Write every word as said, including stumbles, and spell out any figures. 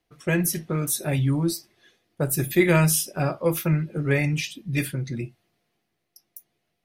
The principles are used, but the figures are often arranged differently.